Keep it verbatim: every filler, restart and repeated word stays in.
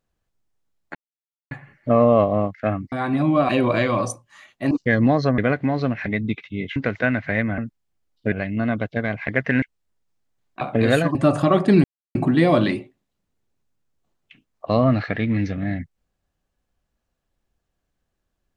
اه اه فاهم. يعني هو ايوه ايوه اصلا. انت يعني معظم خلي بالك معظم الحاجات دي كتير انت قلتها انا فاهمها، لان انا بتابع الحاجات اللي خلي الشغل، بالك. انت اتخرجت من الكليه ولا ايه؟ اه انا خريج من زمان.